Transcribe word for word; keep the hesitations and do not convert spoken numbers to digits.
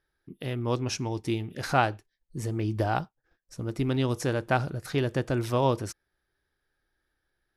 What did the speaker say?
הם מאוד משמעותיים. אחד, זה מידע. זאת אומרת, אם אני רוצה לת... להתחיל לתת הלוואות, אז